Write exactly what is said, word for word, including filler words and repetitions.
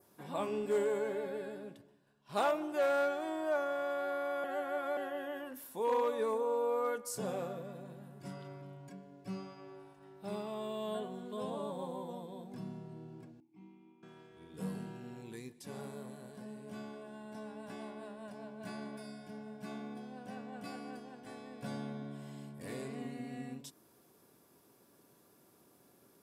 hungered, hungered for your touch alone. Lonely time, and